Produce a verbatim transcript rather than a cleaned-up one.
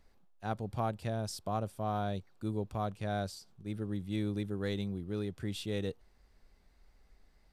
Apple Podcasts, Spotify, Google Podcasts. Leave a review, leave a rating. We really appreciate it.